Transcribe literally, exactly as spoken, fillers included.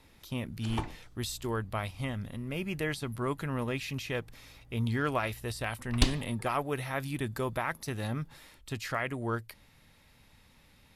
can't be restored by him. And maybe there's a broken relationship in your life this afternoon, and God would have you to go back to them to try to work